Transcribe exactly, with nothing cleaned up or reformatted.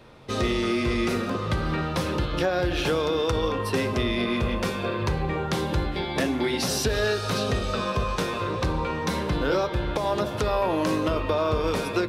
Casualty, and we sit up on a throne above the